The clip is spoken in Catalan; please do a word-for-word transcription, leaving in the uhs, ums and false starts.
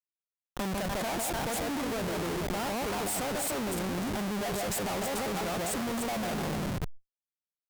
En tot cas, poden poder debilitar la força en diverses causes de jocs simultàniament.